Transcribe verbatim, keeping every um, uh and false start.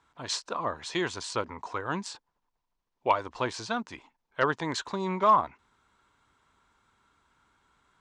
My stars, here's a sudden clearance. Why, the place is empty. Everything's clean gone.